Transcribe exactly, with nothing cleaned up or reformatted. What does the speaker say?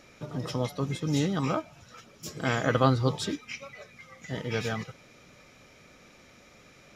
সমস্ত কিছু নিয়েই আমরা অ্যাডভান্স হচ্ছি এইভাবে আমরা